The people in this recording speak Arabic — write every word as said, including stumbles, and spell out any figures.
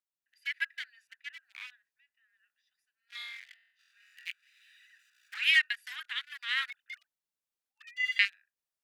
بس هي فاكرة من الذاكرة إنه آه أنا سمعت عن الشخص ده وهي بس هو اتعاملوا معاها